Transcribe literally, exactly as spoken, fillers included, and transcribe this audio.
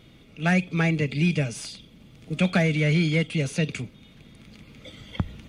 like-minded leaders kutoka area hii yetu ya Central.